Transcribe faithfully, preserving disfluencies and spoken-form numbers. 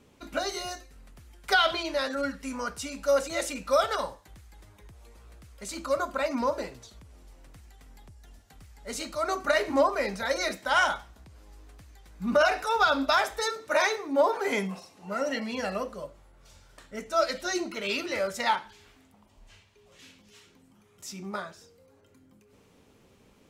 Player. Camina el último, chicos, y es icono. Es icono Prime Moments. Es icono Prime Moments, ahí está. Marco Van Basten Prime Moments. Madre mía, loco. Esto, esto es increíble, o sea... Sin más.